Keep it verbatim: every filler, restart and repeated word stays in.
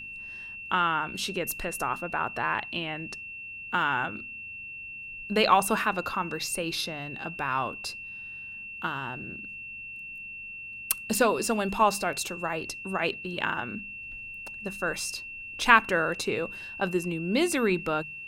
Um, she gets pissed off about that. And um, they also have a conversation about, um, so, so when Paul starts to write, write the, um, the first chapter or two of this new Misery book,